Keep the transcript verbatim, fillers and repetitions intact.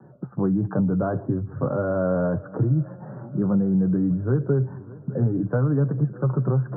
своїх кандидатів е, скрізь, і вони їй не дають жити. І це я такий спочатку трошки